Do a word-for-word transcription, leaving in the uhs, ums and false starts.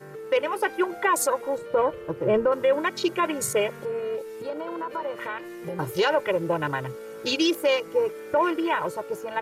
tenemos aquí un caso justo okay. en donde una chica dice que tiene una pareja demasiado querendona, mana. Y dice que todo el día, o sea, que si en la